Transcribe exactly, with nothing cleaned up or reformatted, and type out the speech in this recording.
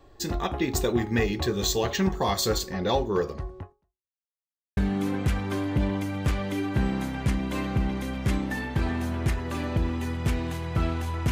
and updates that we've made to the selection process and algorithm.